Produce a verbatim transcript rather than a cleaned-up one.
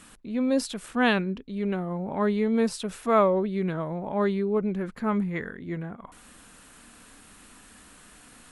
You missed a friend, you know, or you missed a foe, you know, or you wouldn't have come here, you know.